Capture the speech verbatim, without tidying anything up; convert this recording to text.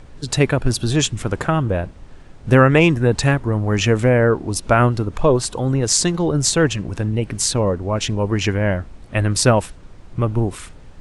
to take up his position for the combat. There remained in the taproom where Javert was bound to the post only a single insurgent with a naked sword watching over Javert and himself, Mabeuf.